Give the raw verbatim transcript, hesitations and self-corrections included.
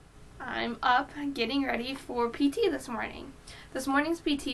I'm up getting ready for P T this morning. This morning's P T